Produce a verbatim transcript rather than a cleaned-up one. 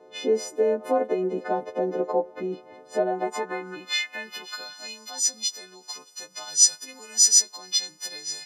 Este foarte indicat pentru copii să le învețe de mici, pentru că îi învață niște lucruri de bază. Primul rând să se concentreze.